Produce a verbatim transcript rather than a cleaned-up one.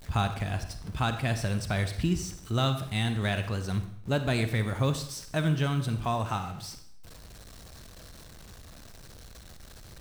Podcast, the podcast that inspires peace, love, and radicalism, led by your favorite hosts, Evan Jones and Paul Hobbs.